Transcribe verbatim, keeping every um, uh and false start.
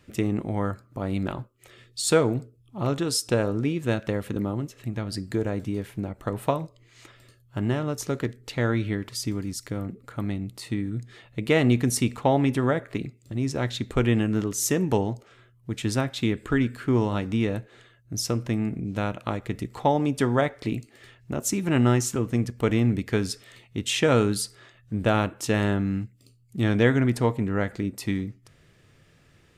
LinkedIn or by email. So I'll just uh, leave that there for the moment. I think that was a good idea from that profile. And now let's look at Terry here to see what he's going come into. Again, you can see call me directly, and he's actually put in a little symbol, which is actually a pretty cool idea and something that I could do. Call me directly. And that's even a nice little thing to put in, because it shows that um, you know, they're going to be talking directly to